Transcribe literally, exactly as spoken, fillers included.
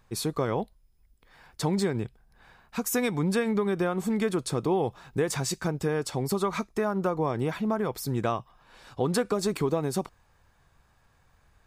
있을까요? 정지은님, 학생의 문제 행동에 대한 훈계조차도 내 자식한테 정서적 학대한다고 하니 할 말이 없습니다. 언제까지 교단에서